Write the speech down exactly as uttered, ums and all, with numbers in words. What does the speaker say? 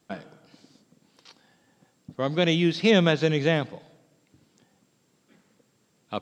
Right. So I'm going to use him as an example. A